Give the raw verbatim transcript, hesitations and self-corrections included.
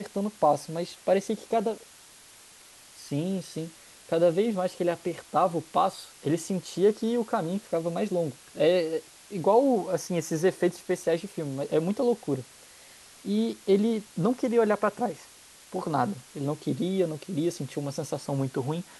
apertando o passo, mas parecia que cada... Sim, sim. Cada vez mais que ele apertava o passo, ele sentia que o caminho ficava mais longo. É igual, assim, esses efeitos especiais de filme, é muita loucura. E ele não queria olhar para trás, por nada. Ele não queria, não queria, sentia uma sensação muito ruim.